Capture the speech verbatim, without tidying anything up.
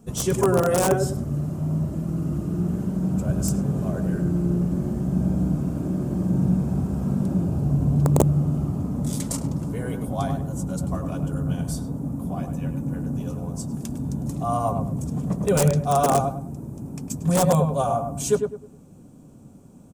and chipper in our ads. Try this thing a little hard here. Very quiet. That's the best part about Duramax. Quiet there compared to the other ones. Um, anyway, uh, we have a uh, ship.